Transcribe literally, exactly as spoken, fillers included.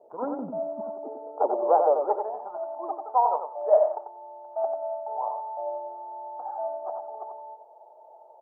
Three. I would rather listen to the sweet song of death.